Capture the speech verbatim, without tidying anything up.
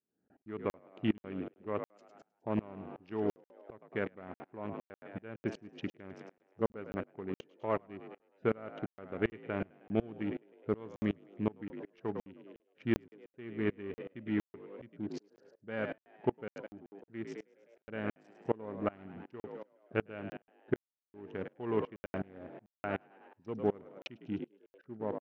Joda, Kirai, Gat, Hanan, Joe, Tuckerban, Flanker, Dempsey Chickens, Gabez McCauley, Hardy, Sir Archibald a Réten, Módi, Rozmi, Nobi, Csobi, Shiz, té vé dé, Tibiur, Titus, Bert, Kopetu, Chris, Ferenc, Colorblind, Job, Eden, Köszönöm, Rózser, Polosi Dániel, Brian, Zobor, Csiki, Subak,